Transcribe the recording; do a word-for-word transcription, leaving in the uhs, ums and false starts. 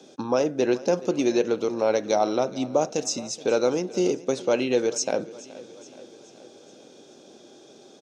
Ma ebbero il tempo di vederlo tornare a galla, di battersi disperatamente e poi sparire per sempre.